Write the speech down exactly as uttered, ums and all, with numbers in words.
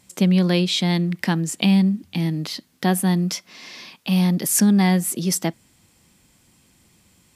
Stimulation comes in and doesn't. And as soon as you step